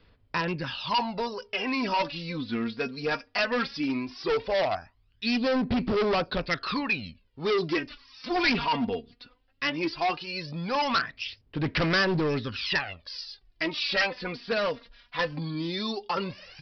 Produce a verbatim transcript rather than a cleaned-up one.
and humble any hockey users that we have ever seen so far. Even people like Katakuri will get fully humbled, and his hockey is no match to the commanders of Shanks. And Shanks himself has new, unthinkable